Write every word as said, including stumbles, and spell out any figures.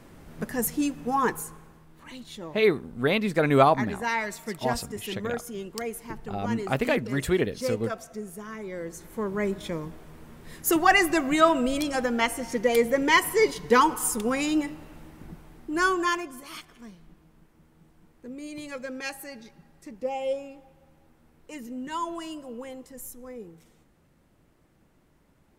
because he wants Rachel. Hey, Randy's got a new album now. Our desires for it's justice awesome. and mercy and grace have to um, run as I think I retweeted it. Jacob's so desires for Rachel. So what is the real meaning of the message today? Is the message don't swing? No, not exactly. The meaning of the message today is knowing when to swing.